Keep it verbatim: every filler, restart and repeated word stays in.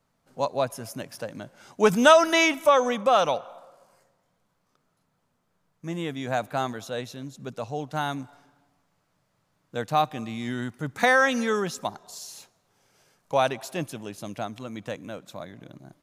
What, what's this next statement? With no need for rebuttal. Many of you have conversations, but the whole time they're talking to you, you're preparing your response. Quite extensively sometimes. Let me take notes while you're doing that.